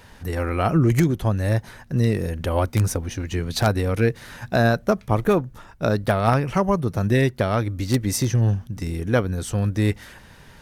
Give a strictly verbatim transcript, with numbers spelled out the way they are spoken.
되어라 루주고 돈에 아니 자와팅 서부슈지 차되어래 딱 바로 자가 하고도 단데 자가 비제비 시중디 레베네 손디